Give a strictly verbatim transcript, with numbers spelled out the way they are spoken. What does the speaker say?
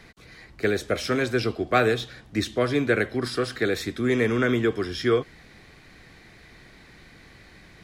Que les persones desocupades disposin de recursos que les situïn en una millor posició